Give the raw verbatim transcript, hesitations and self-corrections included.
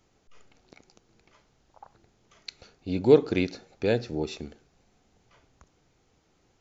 егор крид пять восемь